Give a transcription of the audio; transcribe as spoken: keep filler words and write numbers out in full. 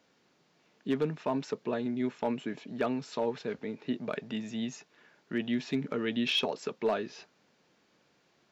even farms supplying new farms with young sows have been hit by disease reducing already short supplies